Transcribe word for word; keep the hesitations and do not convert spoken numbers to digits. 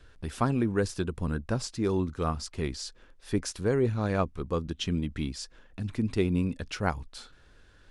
They finally rested upon a dusty old glass case, fixed very high up above the chimney-piece, and containing a trout.